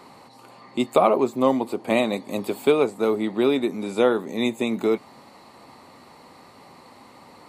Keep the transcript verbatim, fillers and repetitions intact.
He thought it was normal to panic and to feel as though he really didn't deserve anything good.